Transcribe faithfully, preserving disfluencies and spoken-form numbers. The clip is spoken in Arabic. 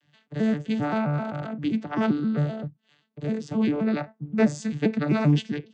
فيها بيئة عمل سوية ولا لأ، بس الفكرة إنها مش لاقي.